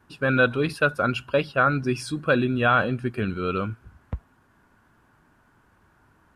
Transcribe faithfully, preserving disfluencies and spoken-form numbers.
wenn der Durchsatz an Sprechern sich superlinear entwickeln würde.